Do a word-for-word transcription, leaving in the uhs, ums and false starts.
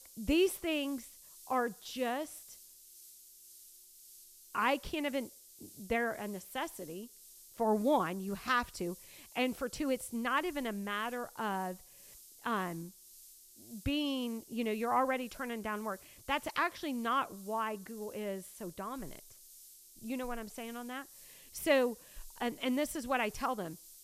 these things are just, I can't even, they're a necessity. For one, you have to. And for two, it's not even a matter of um, being, you know, you're already turning down work. That's actually not why Google is so dominant. You know what I'm saying on that? So, and, and this is what I tell them.